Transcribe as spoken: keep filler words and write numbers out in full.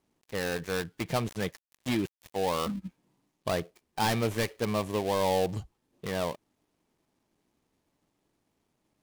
character. It becomes an excuse for, like, I'm a victim of the world, you know.